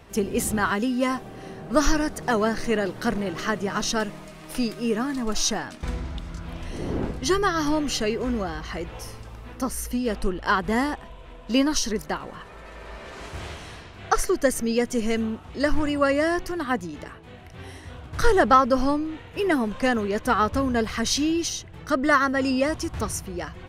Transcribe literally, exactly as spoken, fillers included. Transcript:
الإسماعيلية ظهرت أواخر القرن الحادي عشر في إيران والشام. جمعهم شيء واحد: تصفية الأعداء لنشر الدعوة. أصل تسميتهم له روايات عديدة. قال بعضهم إنهم كانوا يتعاطون الحشيش قبل عمليات التصفية،